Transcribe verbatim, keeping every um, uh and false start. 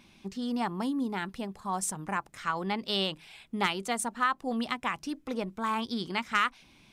ที่เนี่ยไม่มีน้ำเพียงพอสำหรับเขานั่นเองไหนจะสภาพภูมิอากาศที่เปลี่ยนแปลงอีกนะคะ